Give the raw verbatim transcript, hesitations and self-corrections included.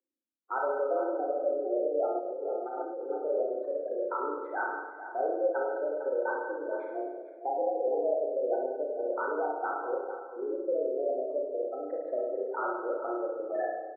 அதை தொடர்ந்து நடைபெறும் நிறைய அமைச்சர்கள் மத்திய உள்துறை அமைச்சர் திரு அமித்ஷா, ரயில்வே அமைச்சர் திரு அஸ்வினி வைஷ்ணவ், தகவல் ஒலிபரப்புத்துறை அமைச்சர் திரு அனுராக் தாக்கூர், நிதித்துறை இணையமைச்சர் திரு பங்கஜ் சௌத்ரி ஆகியோர் பங்கேற்கின்றனர்.